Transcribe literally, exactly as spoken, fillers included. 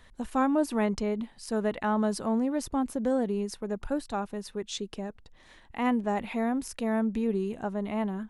The farm was rented so that Alma's only responsibilities were the post office which she kept, and that harum-scarum beauty of an Anna.